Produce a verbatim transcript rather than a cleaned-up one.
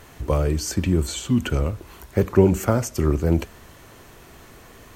by City of Suta had grown faster than